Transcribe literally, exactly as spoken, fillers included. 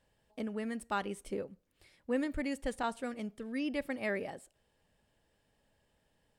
in women's bodies too. Women produce testosterone in three different areas.